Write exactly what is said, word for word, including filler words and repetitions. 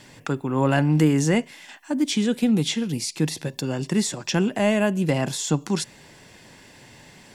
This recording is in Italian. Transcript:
Poi quello olandese ha deciso che invece il rischio rispetto ad altri social era diverso, pur